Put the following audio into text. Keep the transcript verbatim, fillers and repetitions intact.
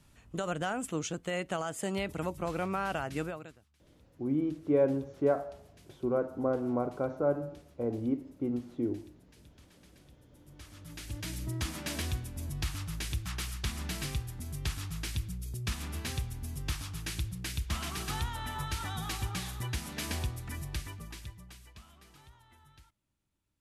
Dobar dan, slušate talasanje prvog programa Radio Beograda. Wee Tian Siak, Suratman Markasan and Yip Tin Siu.